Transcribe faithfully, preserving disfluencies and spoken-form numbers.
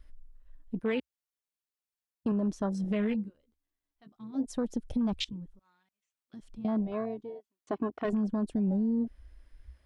Great themselves very good, have all sorts of connection with lies, left-hand marriages, second cousins once removed,